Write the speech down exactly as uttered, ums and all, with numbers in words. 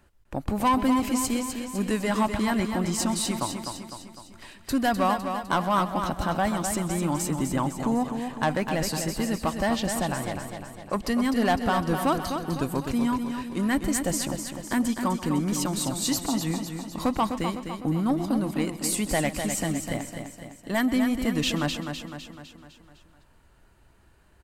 Pour pouvoir en bénéficier, vous devez remplir les conditions suivantes. Tout d'abord, avoir un contrat de travail en C D I ou en C D D en cours avec la société de portage salarial. Obtenir de la part de votre ou de vos clients une attestation indiquant que les missions sont suspendues, reportées ou non renouvelées suite à la crise sanitaire. L'indemnité de chômage